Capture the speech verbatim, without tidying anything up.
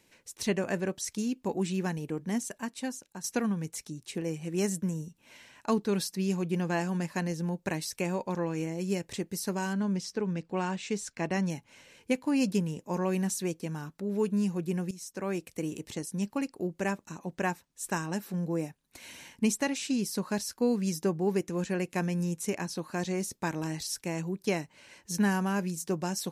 Středoevropský, používaný dodnes, a čas astronomický, čili hvězdný. Autorství hodinového mechanismu pražského orloje je připisováno mistru Mikuláši z Kadaně. Jako jediný orloj na světě má původní hodinový stroj, který i přes několik úprav a oprav stále funguje. Nejstarší sochařskou výzdobu vytvořili kameníci a sochaři z Parléřské hutě. Známá výzdoba